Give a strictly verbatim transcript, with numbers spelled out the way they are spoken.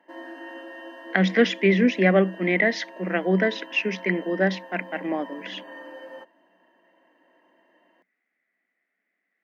Als dos pisos hi ha balconeres corregudes sostingudes per permòdols.